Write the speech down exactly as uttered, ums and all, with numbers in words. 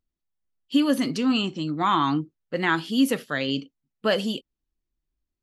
he wasn't doing anything wrong, but now he's afraid, but he